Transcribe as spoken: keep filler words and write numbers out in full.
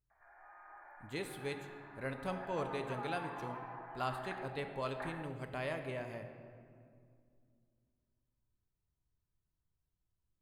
ਜਿਸ ਵਿੱਚ ਰਣਥੰਭੌਰ ਦੇ ਜੰਗਲਾਂ ਵਿੱਚੋਂ ਪਲਾਸਟਿਕ ਅਤੇ ਪੌਲੀਥੀਨ ਨੂੰ ਹਟਾਇਆ ਗਿਆ ਹੈ।